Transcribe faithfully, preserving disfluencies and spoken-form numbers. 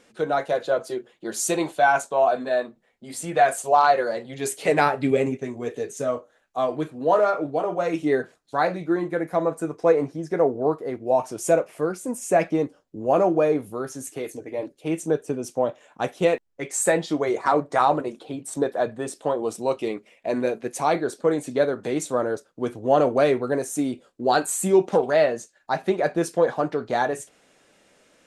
could not catch up to. You're sitting fastball, and then you see that slider, and you just cannot do anything with it. So uh, with one, uh, one away here, Riley Greene going to come up to the plate, and he's going to work a walk. So set up first and second, one away versus Cade Smith. Again, Cade Smith to this point, I can't accentuate how dominant Cade Smith at this point was looking. And the, the Tigers putting together base runners with one away. We're going to see Juancil Perez. I think at this point, Hunter Gaddis